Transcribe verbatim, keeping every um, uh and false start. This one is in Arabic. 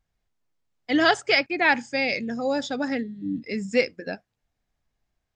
الهاسكي اكيد عارفاه، اللي هو شبه ال- الذئب ده.